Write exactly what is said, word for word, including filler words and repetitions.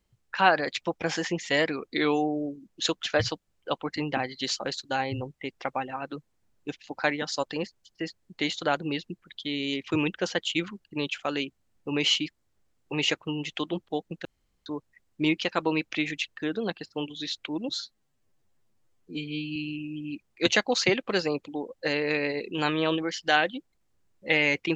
Cara, tipo, pra ser sincero, eu, se eu tivesse a oportunidade de só estudar e não ter trabalhado, eu focaria só em ter, ter estudado mesmo, porque foi muito cansativo, que nem eu te falei, eu mexi, eu mexia com de tudo um pouco, então isso meio que acabou me prejudicando na questão dos estudos. E eu te aconselho, por exemplo, eh, na minha universidade, eh, tem